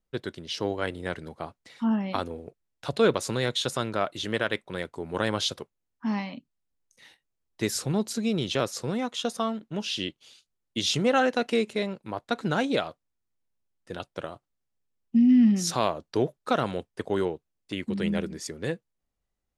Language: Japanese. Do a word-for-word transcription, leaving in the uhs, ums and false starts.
る時に障害になるのが、はい。あの、例えばその役者さんがいじめられっ子の役をもらいましたと。はい。で、その次に、じゃあその役者さん、もし、いじめられた経験全くないやってなったら、うん。さあ、どっから持ってこようっていうことになるんうん。ですよね。